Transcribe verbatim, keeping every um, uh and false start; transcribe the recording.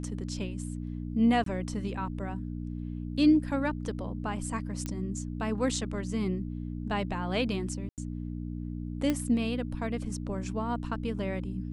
to the chase, never to the opera. Incorruptible by sacristans, by worshippers in, by ballet dancers. This made a part of his bourgeois popularity.